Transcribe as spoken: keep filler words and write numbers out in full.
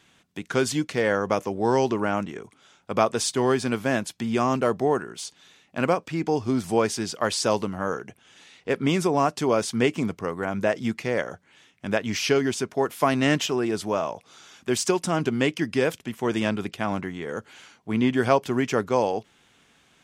Because you care about the world around you, about the stories and events beyond our borders, and about people whose voices are seldom heard. It means a lot to us making the program that you care, and that you show your support financially as well. There's still time to make your gift before the end of the calendar year. We need your help to reach our goal.